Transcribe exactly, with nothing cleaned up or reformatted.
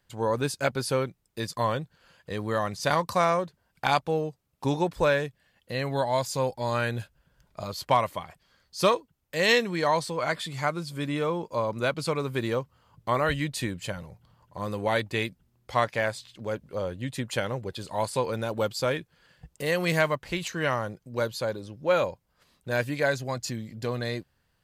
where this episode is on. And we're on SoundCloud, Apple, Google Play, and we're also on uh, Spotify. So, and we also actually have this video, um, the episode of the video, on our YouTube channel, on the Wide Date Podcast web, uh, YouTube channel, which is also in that website. And we have a Patreon website as well. Now, if you guys want to donate